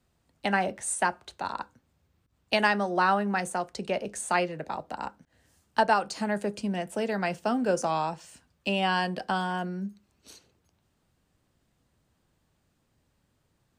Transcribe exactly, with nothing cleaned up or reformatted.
And I accept that. And I'm allowing myself to get excited about that. About ten or fifteen minutes later, my phone goes off and um,